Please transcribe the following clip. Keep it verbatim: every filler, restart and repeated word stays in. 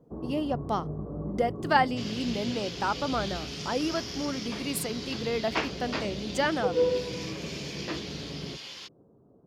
ಏಯಪ್ಪ, death ವ್ಯಾಲಿಲಿ ನೆನ್ನೆ ತಾಪಮಾನ ಐವತ್ಮೂರು ಡಿಗ್ರಿ ಸೆಂಟಿಗ್ರೇಡ್ ಅಷ್ಟಿತ್ತಂತೆ, ನಿಜಾನಾ?